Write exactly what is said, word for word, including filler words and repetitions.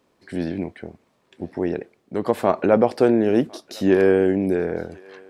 exclusive, donc euh, vous pouvez y aller. Donc enfin, la Burton Lyric, qui est une des